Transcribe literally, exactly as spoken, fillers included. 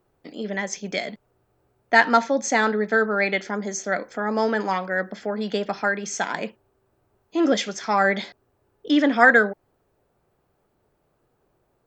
even as he did. That muffled sound reverberated from his throat for a moment longer before he gave a hearty sigh. English was hard. Even harder